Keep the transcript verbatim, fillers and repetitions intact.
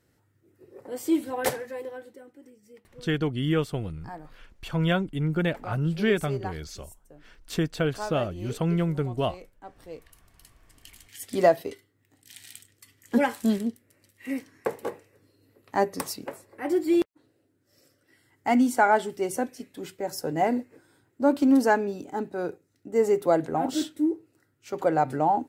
제독 이여송은 평양 인근의 안주의 당도에서 채찰사 유성룡 등과 À tout de suite. À tout de suite. Anis a rajouté sa petite touche personnelle. Donc, il nous a mis un peu des étoiles blanches, un peu tout. Chocolat blanc,